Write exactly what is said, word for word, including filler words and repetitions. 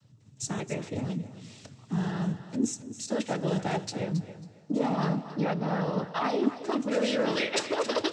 So I think, um, still struggle with that too. Yeah, yeah, no, I completely relate.